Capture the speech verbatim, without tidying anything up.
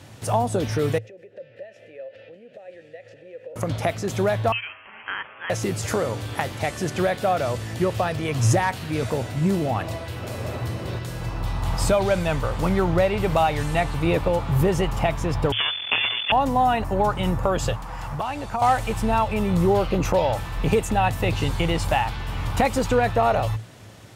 It's also true that you'll get the best deal when you buy your next vehicle from Texas Direct Auto. Yes, it's true. At Texas Direct Auto, you'll find the exact vehicle you want. So remember, when you're ready to buy your next vehicle, visit Texas Direct online or in person. Buying a car, it's now in your control. It's not fiction, it is fact. Texas Direct Auto.